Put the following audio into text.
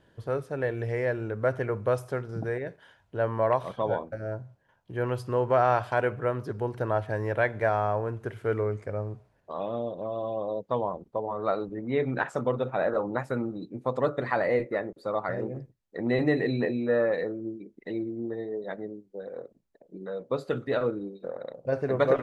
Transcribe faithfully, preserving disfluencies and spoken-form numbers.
مسلسل اللي هي الباتل اوف باسترز دي، لما اه راح طبعا. آه، جون سنو بقى حارب رمزي بولتن عشان يرجع وينترفيل والكلام ده. اه اه طبعا طبعا. لا دي من احسن برضه الحلقات، او من احسن الفترات في الحلقات يعني بصراحه يعني. ايوه. ان ان ال ال ال ال ال يعني الباستر دي او باتل اوف الباتل